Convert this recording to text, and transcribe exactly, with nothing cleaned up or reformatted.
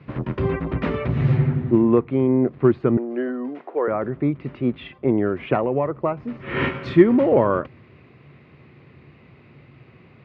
Looking for some new choreography to teach in your shallow water classes? Two more.